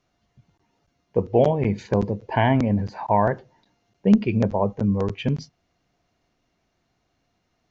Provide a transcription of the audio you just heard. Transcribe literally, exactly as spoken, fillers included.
The boy felt a pang in his heart, thinking about the merchants.